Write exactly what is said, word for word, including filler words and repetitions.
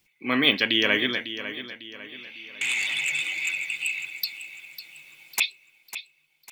มันไม่เห็นจะดีอะไรขึ้นเลยดีอะไรขึ้นเลยดีอะไรขึ้นเลย